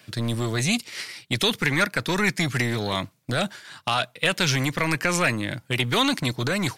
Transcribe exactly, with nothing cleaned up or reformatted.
это не вывозить. И тот пример, который ты привела, да, а это же не про наказание. Ребенок никуда не